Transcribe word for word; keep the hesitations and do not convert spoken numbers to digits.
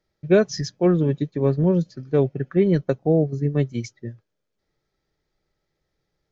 делегации использовать эти возможности для укрепления такого взаимодействия.